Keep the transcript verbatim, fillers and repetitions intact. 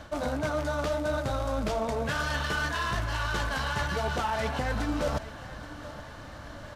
No, no, no, no, no, no. Nobody can do it.